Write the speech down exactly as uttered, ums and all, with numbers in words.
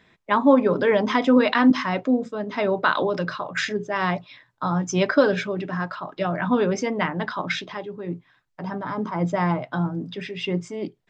然后有的人他就会安排部分他有把握的考试在呃结课的时候就把它考掉，然后有一些难的考试他就会把他们安排在嗯、呃、就是学期